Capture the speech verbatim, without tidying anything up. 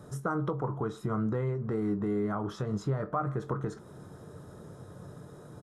es tanto por cuestión de, de, de ausencia de parques, porque es